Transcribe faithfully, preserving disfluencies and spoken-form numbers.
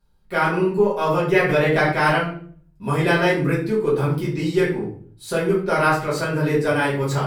कानुनको अवज्ञा गरेका कारण महिलालाई मृत्युको धम्की दिइएको संयुक्त राष्ट्र सङ्घले जनाएको छ।